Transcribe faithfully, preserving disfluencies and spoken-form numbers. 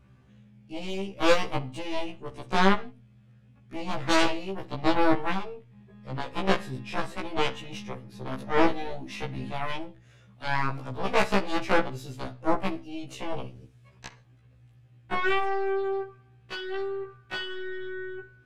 E, A, and G with the thumb, B and H with the middle and ring, and my index is just hitting that G string. So that's all you should be hearing. Um, I believe I said in the intro, but this is the open E tuning.